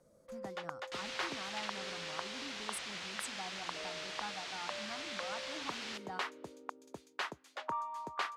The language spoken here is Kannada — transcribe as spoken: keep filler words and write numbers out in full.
ಕಥೆಗಳನ್ನ ಆರ್ ಕೆ ನಾರಾಯಣ್ ಅವರ ಮಾಲ್ಗುಡಿ ಬೇಸ್ಗೆ ಹೋಲಿಸಿದ್ದಾರೆ ಅಂತ ಗೊತ್ತಾದಾಗ ನನ್ನ ಮಾತೇ ಹೊರಲಿಲ್ಲ.